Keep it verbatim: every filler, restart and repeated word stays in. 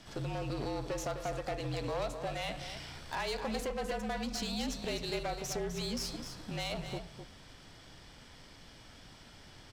todo mundo, o pessoal que faz academia gosta, né? Aí eu comecei a fazer as marmitinhas para ele levar para o serviço, né?